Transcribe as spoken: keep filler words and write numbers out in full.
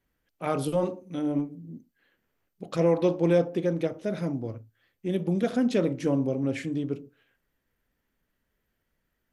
arzon bu qarordod bo'layapti degan gaplar ham bor. Endi bunga qanchalik jon bor? Mana shunday bir